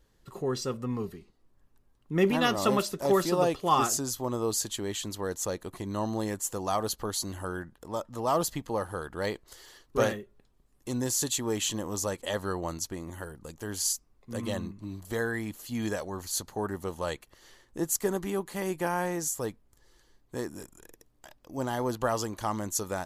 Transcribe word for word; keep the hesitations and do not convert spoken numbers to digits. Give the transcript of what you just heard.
the course of the movie. Maybe not know. so much the course I feel of the like plot. This is one of those situations where it's like, okay, normally it's the loudest person heard, the loudest people are heard, right? But right. in this situation, it was like everyone's being heard. Like there's, again, mm. very few that were supportive of like, it's going to be okay, guys. Like, they, they, when I was browsing comments of that